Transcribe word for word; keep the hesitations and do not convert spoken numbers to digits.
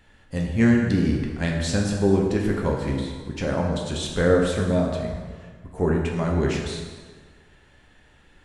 And here indeed I am sensible of difficulties which I almost despair of surmounting, according to my wishes.